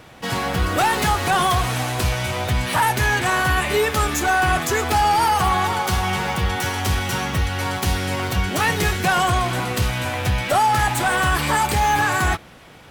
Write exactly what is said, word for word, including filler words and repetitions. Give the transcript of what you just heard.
When you're gone, how could I even try to go on? When you're gone, though I try, how can I?